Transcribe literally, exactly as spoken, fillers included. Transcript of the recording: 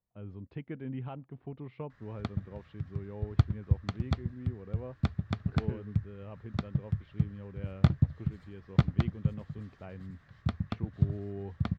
Also so ein Ticket in die Hand gefotoshoppt, wo halt dann drauf steht so, yo, ich bin jetzt auf dem Weg irgendwie, whatever. Und äh, hab hinten dann drauf geschrieben, yo, der Kuscheltier ist auf dem Weg und dann noch so einen kleinen Schoko